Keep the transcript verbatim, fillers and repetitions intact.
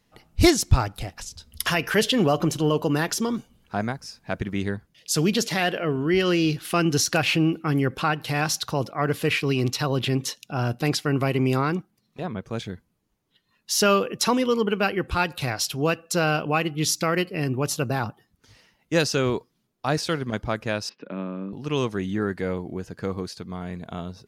his podcast. Hi, Christian. Welcome to the Local Maximum. Hi, Max. Happy to be here. So we just had a really fun discussion on your podcast called Artificially Intelligent. Uh, thanks for inviting me on. Yeah, my pleasure. So tell me a little bit about your podcast. What, uh, why did you start it and what's it about? Yeah, so I started my podcast uh, a little over a year ago with a co-host of mine, uh,